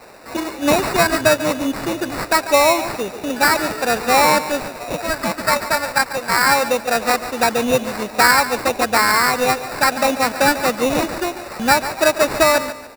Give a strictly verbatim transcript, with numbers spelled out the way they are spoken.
que nesse ano de dois mil e vinte e cinco destacou-se em vários projetos, inclusive já estamos na final do projeto Cidadania Digital, você que é da área, sabe da importância disso. Nossos professores